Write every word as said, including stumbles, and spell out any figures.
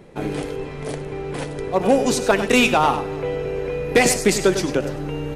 और वो उस कंट्री का बेस्ट पिस्टल शूटर था।